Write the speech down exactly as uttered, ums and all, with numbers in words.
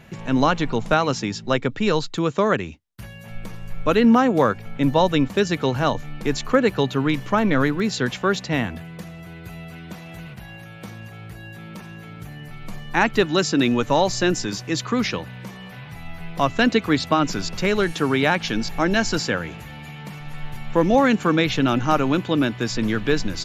and logical fallacies like appeals to authority. But in my work, involving physical health, it's critical to read primary research firsthand. Active listening with all senses is crucial. Authentic responses tailored to reactions are necessary. For more information on how to implement this in your business,